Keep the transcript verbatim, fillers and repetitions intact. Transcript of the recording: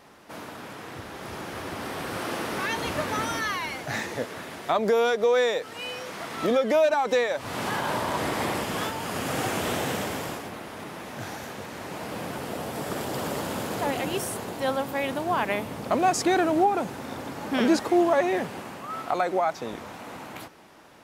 Riley, come on. I'm good. Go ahead. Please. You look good out there. Sorry, are you still afraid of the water? I'm not scared of the water. Hmm. I'm just cool right here. I like watching you.